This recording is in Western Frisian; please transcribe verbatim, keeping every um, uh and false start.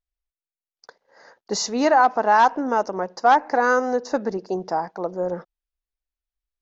De swiere apparaten moatte mei twa kranen it fabryk yntakele wurde.